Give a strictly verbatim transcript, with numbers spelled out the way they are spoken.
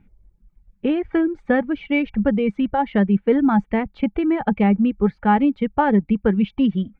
एह् फिल्म सर्वश्रेश्ठ बदेसी भाशा दी फिल्म आस्तै छित्तिमें अकैडमी पुरस्कारें च भारत दी प्रविश्टी ही।